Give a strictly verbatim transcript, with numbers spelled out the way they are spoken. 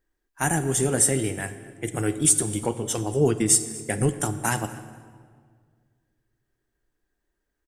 Ärevus ei ole selline, et ma nüüd istungi kodus oma voodis ja nutan päeva.